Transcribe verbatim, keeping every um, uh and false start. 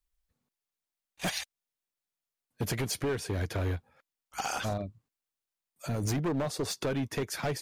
It's a conspiracy, I tell you. Uh, uh, zebra mussel study takes high